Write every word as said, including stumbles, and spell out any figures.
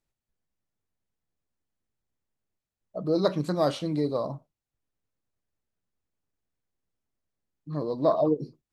بيقول لك مئتين وعشرين جيجا اه. والله أوي.